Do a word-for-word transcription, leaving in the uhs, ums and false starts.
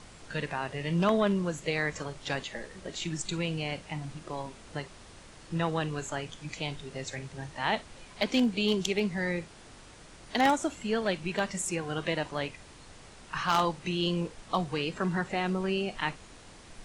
good about it, and no one was there to like judge her. Like she was doing it, and then people like, no one was like, you can't do this or anything like that. I think being giving her, and I also feel like we got to see a little bit of like how being away from her family act,